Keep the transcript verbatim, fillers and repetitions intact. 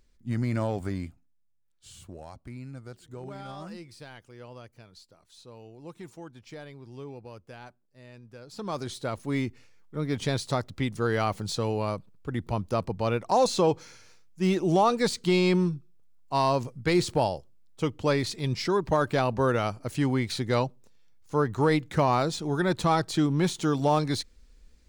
You mean all the swapping that's going well, on? Well, exactly, all that kind of stuff. So looking forward to chatting with Lou about that and uh, some other stuff. We, we don't get a chance to talk to Pete very often, so uh, pretty pumped up about it. Also, the longest game of baseball took place in Sherwood Park, Alberta, a few weeks ago for a great cause. We're going to talk to Mister Longest